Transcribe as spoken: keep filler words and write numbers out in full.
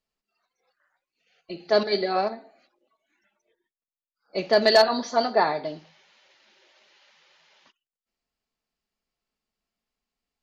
Então melhor, então melhor almoçar no Garden.